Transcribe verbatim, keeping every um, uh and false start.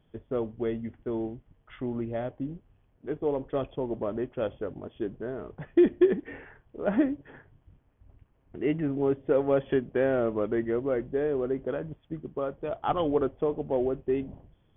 it's somewhere you feel truly happy. That's all I'm trying to talk about. They try to shut my shit down. Like, they just want to shut my shit down, my nigga. I'm like, damn, well, they, can I just speak about that? I don't want to talk about what they